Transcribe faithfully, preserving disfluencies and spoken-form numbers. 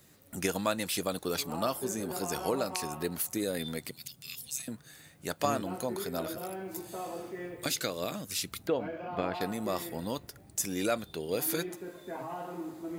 גרמניה עם שבע נקודה שמונה אחוזים, אחרי זה הולנד, שזה די מפתיע עם כמעט ארבעה אחוזים, יפן, הונג קונג, וכן הלאה. מה שקרה זה שפתאום בשנים האחרונות צלילה מטורפת